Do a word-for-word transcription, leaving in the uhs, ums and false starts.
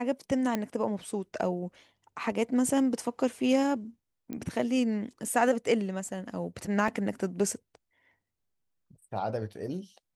حاجة بتمنع انك تبقى مبسوط، او حاجات مثلا بتفكر فيها بتخلي السعادة بتقل مثلا، او بتمنعك انك تتبسط. السعادة بتقل؟